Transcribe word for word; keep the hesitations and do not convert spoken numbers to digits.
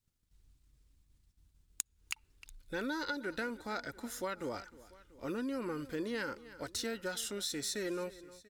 Nana Addo Dankwa Akufo-Addo a ɔno ne ɔmampani a ɔte adwa so sesei no